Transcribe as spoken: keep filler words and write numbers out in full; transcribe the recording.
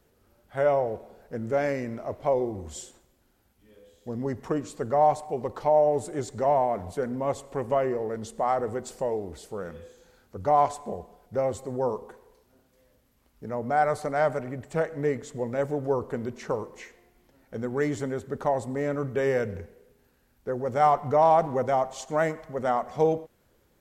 hell in vain oppose. Yes. When we preach the gospel, the cause is God's and must prevail in spite of its foes, friend. Yes. The gospel does the work. You know, Madison Avenue techniques will never work in the church. And the reason is because men are dead. They're without God, without strength, without hope.